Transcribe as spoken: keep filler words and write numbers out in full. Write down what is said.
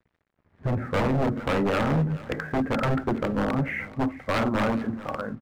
In folgenden zwei Jahren wechselte André Savage noch dreimal den Verein.